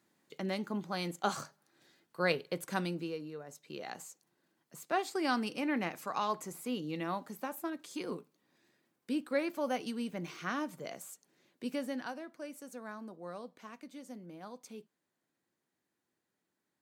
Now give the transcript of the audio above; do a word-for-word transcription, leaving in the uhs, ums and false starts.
and then complains, ugh, great, it's coming via U S P S. Especially on the internet for all to see, you know, because that's not cute. Be grateful that you even have this, because in other places around the world, packages and mail take